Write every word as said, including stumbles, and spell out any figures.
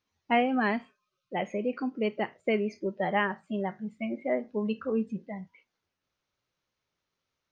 Además, la serie completa se disputará sin la presencia del público visitante.